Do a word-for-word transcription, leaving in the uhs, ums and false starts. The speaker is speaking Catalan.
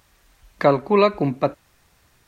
Calcula compatibilitat.